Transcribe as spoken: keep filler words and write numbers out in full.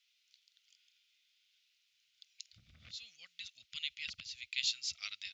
So what these OpenAPI specifications are there?